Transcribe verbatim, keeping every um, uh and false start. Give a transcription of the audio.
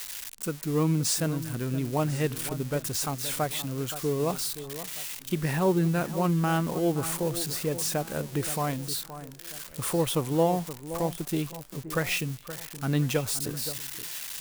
that the Roman Senate had only one head for the better satisfaction of his cruel lust, he beheld in that one man all the forces he had set at defiance, the force of law, property, oppression, and injustice.